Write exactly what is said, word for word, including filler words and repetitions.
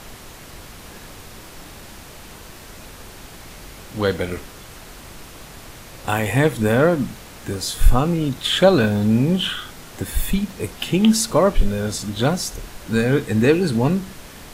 Way better. I have there this funny challenge. Defeat a king scorpion. There's just there, and there is one